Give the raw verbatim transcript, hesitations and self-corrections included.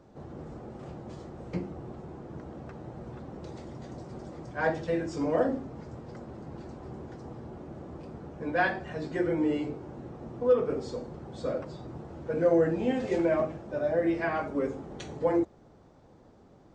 Agitate it some more. And that has given me a little bit of suds, but nowhere near the amount that I already have with one